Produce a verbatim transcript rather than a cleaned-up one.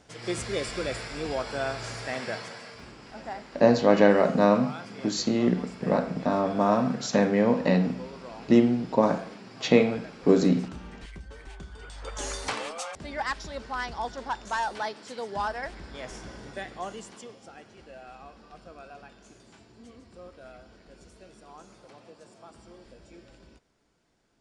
Basically as good as Newater standard. Okay. S. Rajaratnam, Lucy Ratnammah Samuel, and Lim Guat Cheng Rosie. So you're actually applying ultraviolet light to the water? Yes. In fact, all these tubes are actually the ultraviolet light tubes. Mm-hmm. So the, the system is on, the water just passes through the tube.